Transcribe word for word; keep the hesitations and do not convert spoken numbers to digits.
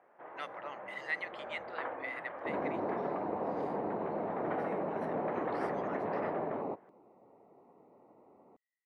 No, perdón, es el año quinientos después de, de, de Cristo. Sí, hace muchísimo más.